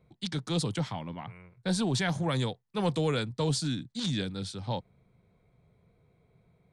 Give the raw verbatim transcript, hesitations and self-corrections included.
一个歌手就好了嘛。嗯、但是我现在忽然有那么多人都是艺人的时候，